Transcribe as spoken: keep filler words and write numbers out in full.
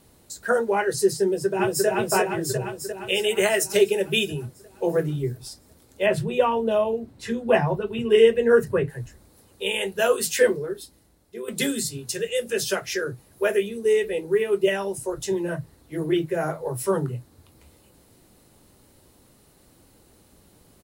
current water system is about seventy-five years old, and it has taken a beating over the years. As we all know too well that we live in earthquake country, and those tremblers do a doozy to the infrastructure, whether you live in Rio Dell, Fortuna, Eureka, or Ferndale.